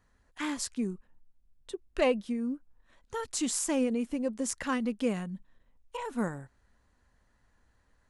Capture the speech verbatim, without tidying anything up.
ask you, to beg you, not to say anything of this kind again, ever."